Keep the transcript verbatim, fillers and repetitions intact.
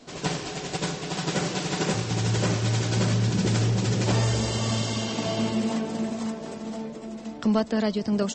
Қымбатты радио тыңдаушы